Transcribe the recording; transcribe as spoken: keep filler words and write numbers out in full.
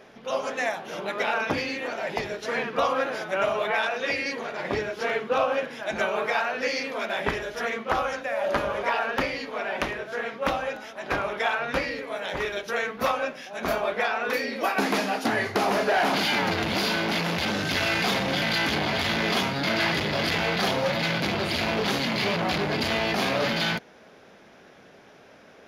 Blowing now. I gotta leave when I hear the train blowing. I know I gotta leave when I hear the train blowing. I know I gotta leave when I hear the train blowing. I know I gotta leave when I hear the train blowing. I know I gotta leave when I hear the train blowing. I know I gotta leave when I hear the train blowing down.